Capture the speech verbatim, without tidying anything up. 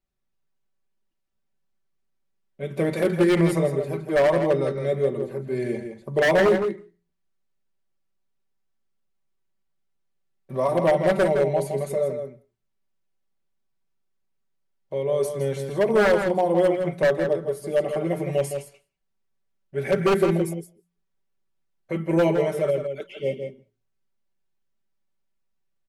انت بتحب ايه مثلا؟ بتحب عربي ولا اجنبي ولا بتحب ايه؟ بتحب العربي؟ العربي عامة ولا المصري مثلا؟ خلاص ماشي، في برضه افلام عربية ممكن تعجبك بس يعني خلينا في المصري. بتحب ايه في المصري؟ بتحب الرعب مثلا، الاكشن؟